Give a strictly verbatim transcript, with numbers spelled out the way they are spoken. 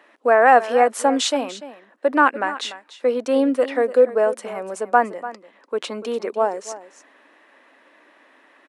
whereof he had some shame, but not much, for he deemed that her good will to him was abundant, which indeed it was.